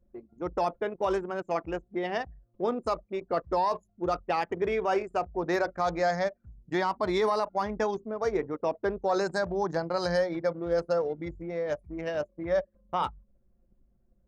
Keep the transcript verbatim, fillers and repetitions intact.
जो top ten college मैंने shortlist किए हैं उन सब की कट ऑफ पूरा कैटेगरी वाइज आपको दे रखा गया है। जो यहाँ पर ये वाला पॉइंट है उसमें वही है, जो टॉप टेन कॉलेज है वो जनरल है, ईडब्ल्यूएस है, ओबीसी है, एससी है, एसटी है। हाँ,